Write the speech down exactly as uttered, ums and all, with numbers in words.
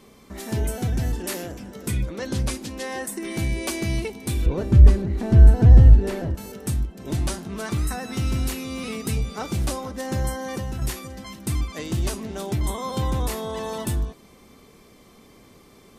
ما لقيت ناسي ودى الحالة ومهما حبيبي أخفى ودارة أيامنا وآه